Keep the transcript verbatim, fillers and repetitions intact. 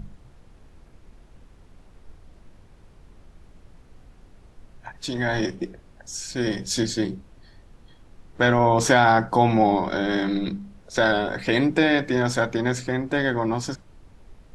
Chinga, sí, sí, sí. Pero, o sea, como, em, o sea, gente, tiene, o sea, tienes gente que conoces